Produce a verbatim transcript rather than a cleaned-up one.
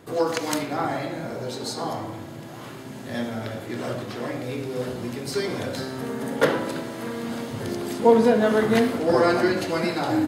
four twenty-nine, uh, there's a song, and uh, if you'd like to join me, we'll, we can sing this. What was that number again? four twenty-nine.